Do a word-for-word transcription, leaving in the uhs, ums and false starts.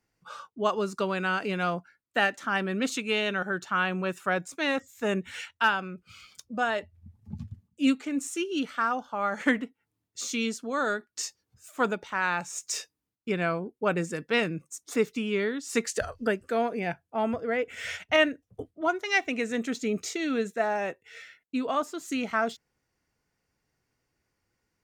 what was going on, you know, that time in Michigan or her time with Fred Smith. And, um, but you can see how hard she's worked for the past, you know, what has it been? fifty years, sixty, like go, yeah, almost right. And one thing I think is interesting too, is that you also see how she